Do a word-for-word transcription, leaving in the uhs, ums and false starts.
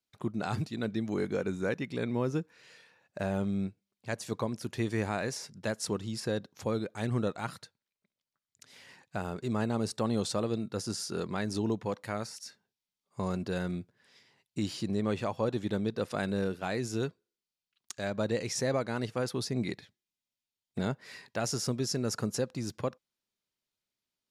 Guten Abend, je nachdem, wo ihr gerade seid, ihr kleinen Mäuse. Ähm, herzlich willkommen zu T V H S, That's What He Said, Folge hundertacht. Äh, mein Name ist Donny O'Sullivan, das ist äh, mein Solo-Podcast und ähm, ich nehme euch auch heute wieder mit auf eine Reise, äh, bei der ich selber gar nicht weiß, wo es hingeht. Ja? Das ist so ein bisschen das Konzept dieses Podcasts.